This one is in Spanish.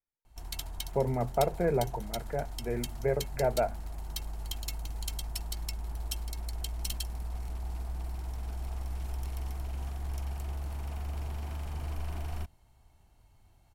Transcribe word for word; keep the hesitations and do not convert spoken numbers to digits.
Forma parte de la comarca del Bergadá.